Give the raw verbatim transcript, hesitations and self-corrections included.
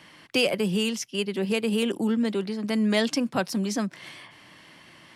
det er det hele skete. Det var her, det hele ulmede. Det var ligesom den melting pot, som ligesom